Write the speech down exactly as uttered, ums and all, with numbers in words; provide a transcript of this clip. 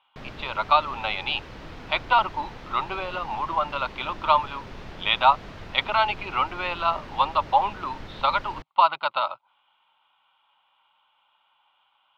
ఇచ్చే రకాలు ఉన్నాయని, హెక్టారుకు రెండు వేల మూడు వందల కిలోగ్రాములు లేదా ఎకరానికి రెండు వేల వంద పౌండ్లు సగటు ఉత్పాదకత